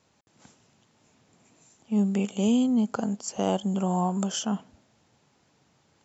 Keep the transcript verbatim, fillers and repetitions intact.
юбилейный концерт дробыша